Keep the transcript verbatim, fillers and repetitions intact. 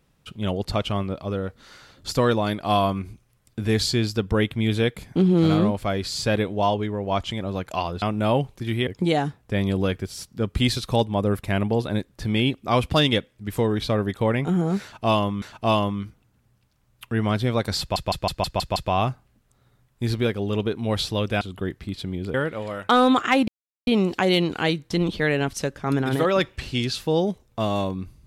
you know, we'll touch on the other storyline. Um, this is the break music. Mm-hmm. And I don't know if I said it while we were watching it. I was like, oh, this, I don't know. Did you hear it? Yeah. Daniel Licht. It's, the piece is called Mother of Cannibals. And it, to me, I was playing it before we started recording. Uh-huh. Um, um, reminds me of like a spa, spa, spa, spa, spa, spa, spa. Needs to be like a little bit more slowed down. It's a great piece of music. Hear it or? Um, I didn't, I didn't, I didn't hear it enough to comment on it. It's very like peaceful. Um,